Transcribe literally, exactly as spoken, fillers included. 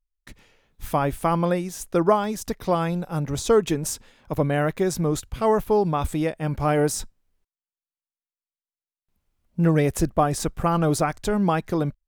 Five Families, The Rise, Decline and Resurgence of America's Most Powerful Mafia Empires. Narrated by Sopranos actor Michael